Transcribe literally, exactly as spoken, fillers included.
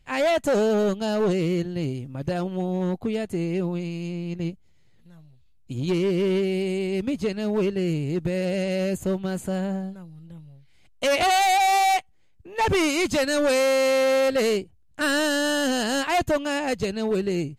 ayato ngawele madamu kuyate wele ye mi jene wele be so masa eh nabi jene wele ah ayato nga jene wele